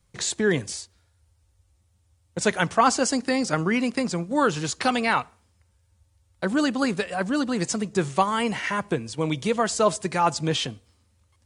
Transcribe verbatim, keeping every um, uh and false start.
experience. It's like I'm processing things, I'm reading things, and words are just coming out. I really believe that I really believe that something divine happens when we give ourselves to God's mission.